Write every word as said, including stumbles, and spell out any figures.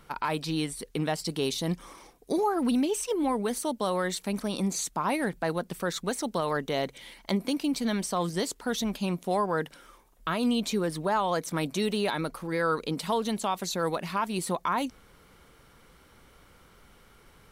I G's investigation. Or we may see more whistleblowers, frankly, inspired by what the first whistleblower did and thinking to themselves, this person came forward, I need to as well. It's my duty. I'm a career intelligence officer or what have you. So I